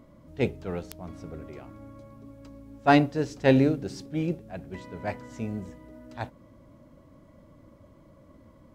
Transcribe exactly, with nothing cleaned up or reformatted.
take the responsibility on. Scientists tell you the speed at which the vaccines